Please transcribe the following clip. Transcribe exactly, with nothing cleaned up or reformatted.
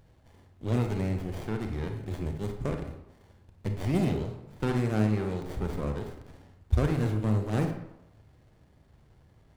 One of the names inserted here is Nicholas Party. A genial thirty-nine-year-old Swiss artist, Party has won a life